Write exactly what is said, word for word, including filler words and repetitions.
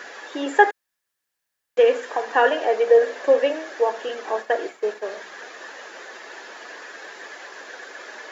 He subsequently there is compelling evidence proving walking outside is safer.